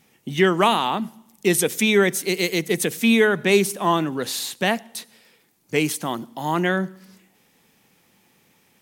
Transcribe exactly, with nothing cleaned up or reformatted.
Yirah is a fear. It's, it, it, it's a fear based on respect, based on honor.